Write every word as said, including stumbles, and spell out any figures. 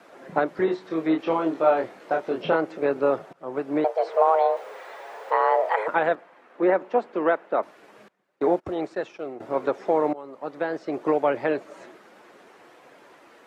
I'm pleased to be joined by Doctor Chan together with me this morning. And I have, we have just wrapped up the opening session of the Forum on Advancing Global Health